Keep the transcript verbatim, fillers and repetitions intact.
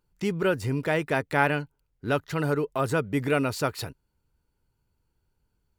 तीव्र झिम्काइका कारण लक्षणहरू अझ बिग्रन सक्छन्।